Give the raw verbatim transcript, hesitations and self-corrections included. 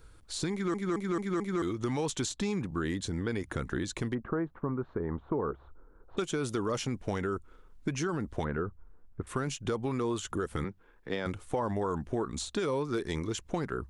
Singular, singular, singular, singular. The most esteemed breeds in many countries can be traced from the same source, such as the Russian Pointer, the German Pointer, the French double-nosed Griffon, and, far more important still, the English Pointer.